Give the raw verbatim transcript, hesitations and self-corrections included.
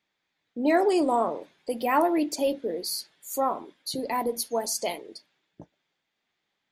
Nearly long, the gallery tapers from to at its west end.